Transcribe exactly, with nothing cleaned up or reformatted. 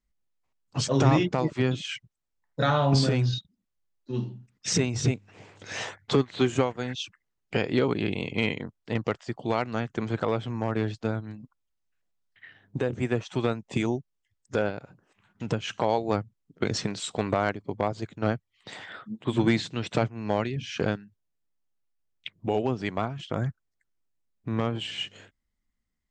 Tal- Alegria, talvez, sim, traumas, tudo. sim, sim. Todos os jovens, eh, eu em, em em particular, não é? Temos aquelas memórias da, da vida estudantil, da, da escola, do ensino secundário, do básico, não é? Tudo Uhum. isso nos traz memórias, hum, boas e más, não é? Mas